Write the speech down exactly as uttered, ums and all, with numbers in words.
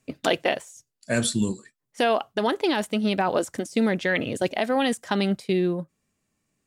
like this. Absolutely. So the one thing I was thinking about was consumer journeys. Like everyone is coming to